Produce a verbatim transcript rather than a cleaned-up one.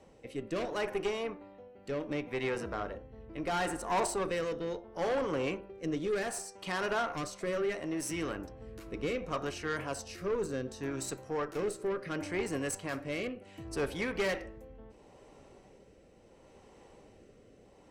If you don't like the game, don't make videos about it. And guys, it's also available only in the U S, Canada, Australia, and New Zealand. The game publisher has chosen to support those four countries in this campaign. So if you get